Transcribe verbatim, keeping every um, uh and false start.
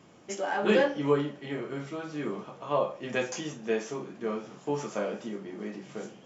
no it will it will influence you how if there's peace there's so your whole society will be very different